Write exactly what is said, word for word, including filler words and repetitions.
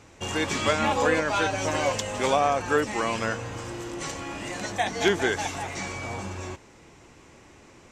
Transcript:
fifty pound, three hundred fifty pound July grouper on there. Jewfish.